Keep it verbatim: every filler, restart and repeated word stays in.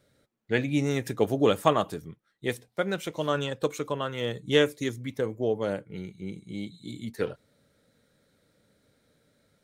religijny nie tylko, w ogóle fanatyzm. Jest pewne przekonanie, to przekonanie jest, jest bite w głowę i, i, i, i tyle.